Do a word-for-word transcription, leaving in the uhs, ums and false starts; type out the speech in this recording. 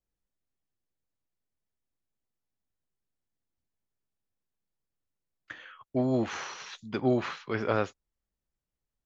Uf, de- uf, pues,